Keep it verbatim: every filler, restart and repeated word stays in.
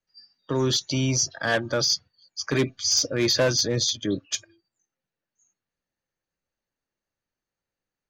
Trustees at the Scripps Research Institute.